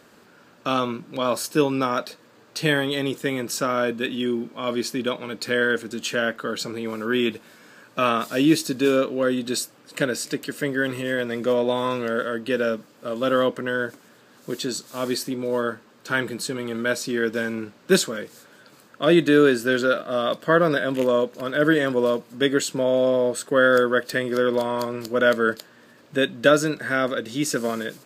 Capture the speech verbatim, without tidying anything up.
um, while still not tearing anything inside that you obviously don't want to tear if it's a check or something you want to read. Uh, I used to do it where you just kind of stick your finger in here and then go along, or, or get a, a letter opener, which is obviously more time consuming and messier than this way. All you do is there's a, a part on the envelope, on every envelope, big or small, square, rectangular, long, whatever, that doesn't have adhesive on it.